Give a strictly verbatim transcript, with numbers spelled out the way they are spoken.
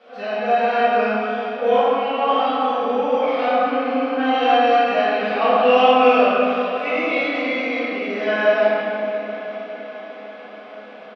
وامرأته حمالة الحطب في جيدها